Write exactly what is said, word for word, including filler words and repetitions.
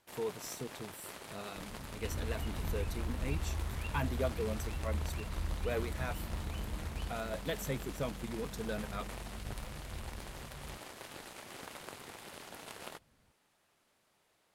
for the sort of, um, I guess, eleven to thirteen age, and the younger ones in primary school, where we have, uh, let's say, for example, you want to learn about